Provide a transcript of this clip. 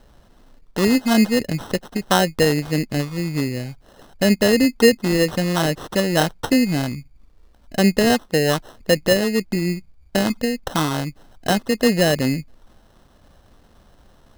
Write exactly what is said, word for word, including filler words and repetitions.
three hundred sixty-five days in every year, and thirty good years in life still left to him, and therefore that there would be ample time after the wedding